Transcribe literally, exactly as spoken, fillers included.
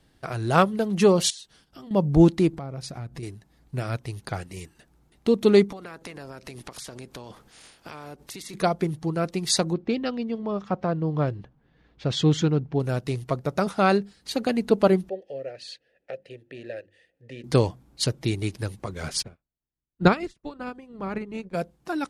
na alam ng Diyos ang mabuti para sa atin na ating kanin. Tutuloy po natin ang ating paksang ito at sisikapin po nating sagutin ang inyong mga katanungan sa susunod po nating pagtatanghal sa ganito pa rin pong oras at himpilan dito sa Tinig ng Pag-asa. Nais po naming marinig at talakayin